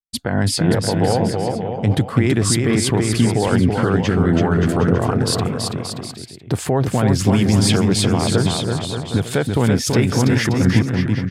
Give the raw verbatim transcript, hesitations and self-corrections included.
transparency as possible, and to create a space where people are encouraged and rewarded for their honesty. The fourth one is leaving service to others. The fifth one is take ownership